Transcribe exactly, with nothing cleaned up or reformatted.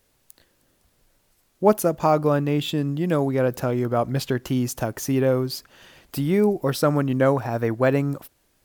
What's up, Hogline Nation? You know we gotta tell you about Mister T's Tuxedos. Do you or someone you know have a wedding